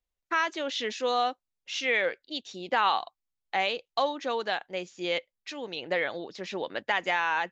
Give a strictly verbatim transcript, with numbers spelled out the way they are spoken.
它就是说是一提到哎欧洲的那些著名的人物，就是我们大家